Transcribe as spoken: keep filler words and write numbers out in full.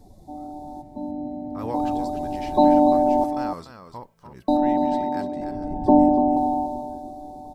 I watched as the magician made a bunch of flowers pop from his previously empty hand.